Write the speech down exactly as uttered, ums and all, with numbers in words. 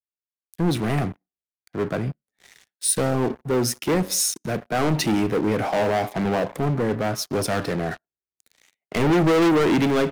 It was RAM, everybody. So those gifts, that bounty that we had hauled off on the Wild Thornberry bus was our dinner. And we really were eating like